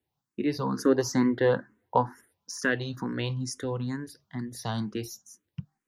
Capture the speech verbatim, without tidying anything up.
It is also the center of study for many historians and scientists.